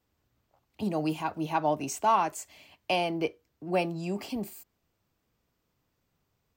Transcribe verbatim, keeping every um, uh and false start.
you know, we have, we have all these thoughts, and when you can